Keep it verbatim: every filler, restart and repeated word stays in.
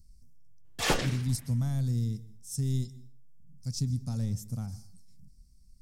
eri visto male se facevi palestra.